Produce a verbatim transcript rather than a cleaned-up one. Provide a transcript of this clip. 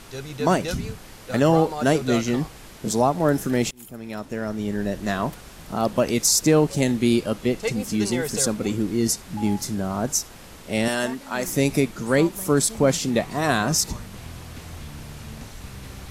Mike, I know night vision, there's a lot more information coming out there on the internet now, uh, but it still can be a bit confusing for somebody who is new to Nods. And I think a great first question to ask